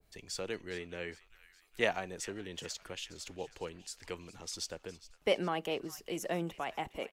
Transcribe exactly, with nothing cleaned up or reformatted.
things. So I don't really know. Yeah, and it's a really interesting question as to what point the government has to step in. BitMyGate was is owned by Epic,